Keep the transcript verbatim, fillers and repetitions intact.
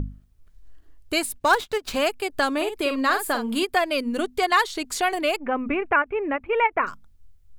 તે સ્પષ્ટ છે કે તમે તેમના સંગીત અને નૃત્યના શિક્ષણને ગંભીરતાથી નથી લેતા.